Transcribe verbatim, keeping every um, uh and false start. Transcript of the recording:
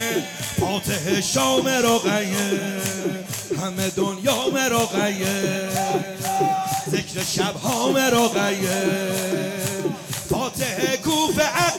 فاتح شام رقیه همه دنیا مرقیه ذکر شب ها مرقیه فاتح کوفه